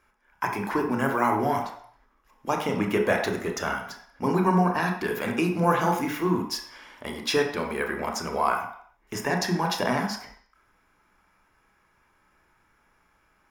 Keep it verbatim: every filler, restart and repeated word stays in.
I can quit whenever I want. Why can't we get back to the good times? When we were more active and ate more healthy foods, and you checked on me every once in a while. Is that too much to ask?